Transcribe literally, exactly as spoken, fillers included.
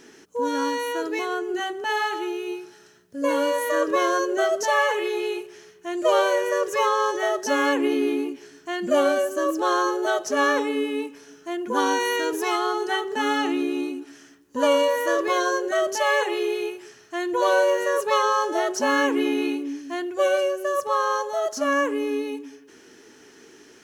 Blossom on the Mary, blossom on the Mary, and blossom on the Mary, and blossom on the Mary, and blossom on the Mary, blossom on the Mary, and blossom on the Mary, and blossom on the Mary.